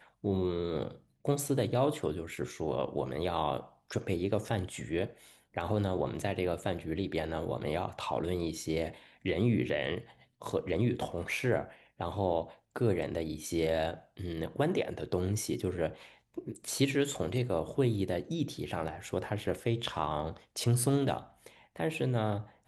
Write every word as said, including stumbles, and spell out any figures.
嗯，公司的要求就是说，我们要准备一个饭局，然后呢，我们在这个饭局里边呢，我们要讨论一些人与人和人与同事，然后个人的一些嗯观点的东西，就是嗯其实从这个会议的议题上来说，它是非常轻松的，但是呢。